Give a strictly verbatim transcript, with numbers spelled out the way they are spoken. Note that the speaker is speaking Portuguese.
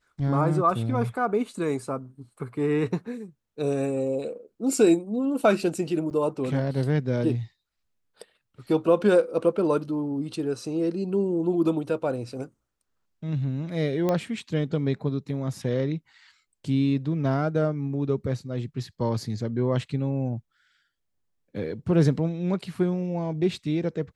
Mas Ah, eu acho que vai tá. ficar bem estranho, sabe? Porque, é, não sei, não não faz tanto sentido mudar o ator, né? Cara, é Porque, verdade. porque o próprio, a própria Lore do Witcher, assim, ele não, não muda muito a aparência, né? Uhum. É, eu acho estranho também quando tem uma série que do nada muda o personagem principal, assim, sabe? Eu acho que não. É, por exemplo, uma que foi uma besteira, até